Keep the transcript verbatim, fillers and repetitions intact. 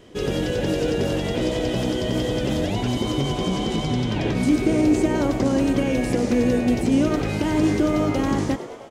自転車をこいで急ぐ道を街灯が